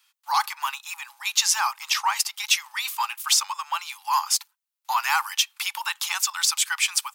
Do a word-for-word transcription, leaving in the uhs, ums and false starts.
Rocket Money even reaches out and tries to get you refunded for some of the money you lost. On average, people that cancel their subscriptions with